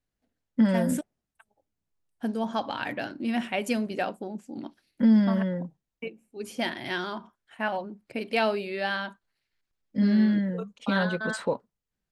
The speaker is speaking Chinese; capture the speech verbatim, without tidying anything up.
甘肃嗯很多好玩儿的，因为海景比较丰富嘛，然后还嗯可以浮潜呀，还有可以钓鱼啊，嗯，坐嗯，听上去不船啊，错。